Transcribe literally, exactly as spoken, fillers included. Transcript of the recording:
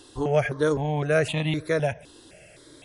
وحده لا شريك له